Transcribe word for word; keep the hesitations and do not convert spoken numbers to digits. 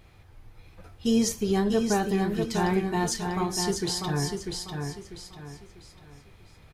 He is the younger brother of retired basketball superstar.